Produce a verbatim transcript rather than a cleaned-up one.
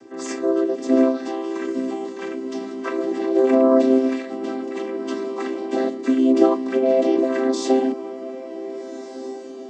Latino peregrinaje.